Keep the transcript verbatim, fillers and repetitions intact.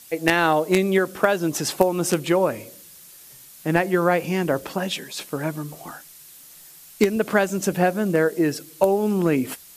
Right now, in your presence is fullness of joy. And at your right hand are pleasures forevermore. In the presence of heaven, there is only